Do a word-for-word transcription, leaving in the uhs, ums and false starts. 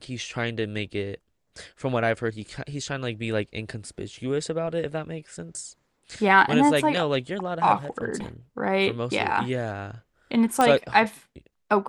he's trying to make it, from what I've heard, he he's trying to like be like inconspicuous about it, if that makes sense. Yeah, when and it's like, like no, like you're allowed to have awkward, headphones in, right? For most yeah, of, yeah. And it's like so I, I've oh